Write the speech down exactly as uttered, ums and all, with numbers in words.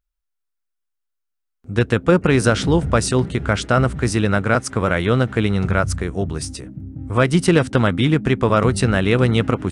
ДТП произошло в поселке Каштановка Зеленоградского района Калининградской области. Водитель автомобиля при повороте налево не пропустил